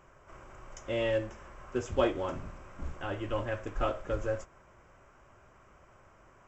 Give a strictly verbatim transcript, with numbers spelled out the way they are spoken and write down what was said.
and this white one uh, you don't have to cut because that's